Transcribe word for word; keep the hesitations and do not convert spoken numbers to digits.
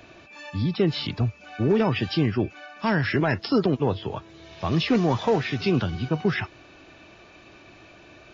一键启动，无钥匙进入，二十迈自动落锁，防眩目后视镜等一个不少。